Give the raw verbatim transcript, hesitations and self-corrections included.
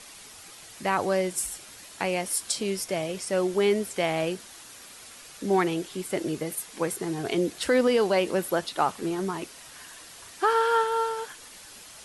that was, I guess, Tuesday. So Wednesday morning, he sent me this voice memo, and truly a weight was lifted off of me. I'm like,